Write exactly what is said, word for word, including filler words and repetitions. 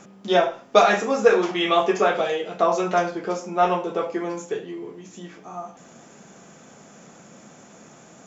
ya but I suppose that would be multiplied by a thousand times because none of the documents that you will receive are